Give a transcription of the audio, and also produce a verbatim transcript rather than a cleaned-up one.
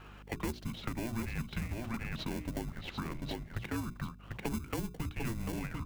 Augustus had already obtained already himself among his friends a character of an eloquent young lawyer